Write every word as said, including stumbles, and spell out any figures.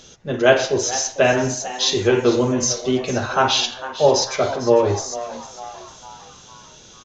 In a dreadful suspense, she heard the woman speak in a hushed, awe-struck voice.